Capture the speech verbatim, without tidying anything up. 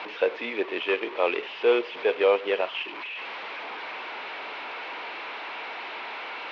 administrative était gérée par les seuls supérieurs hiérarchiques.